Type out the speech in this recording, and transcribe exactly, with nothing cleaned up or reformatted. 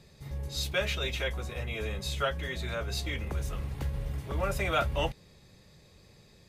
Especially check with any of the instructors who have a student with them. We want to think about open